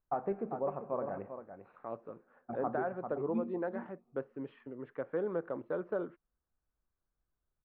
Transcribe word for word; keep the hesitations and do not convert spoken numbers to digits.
هعتكف وبروح اتفرج عليها. حصل. انا انت حبيت عارف التجربة دي حبيتني. نجحت، بس مش مش كفيلم، كمسلسل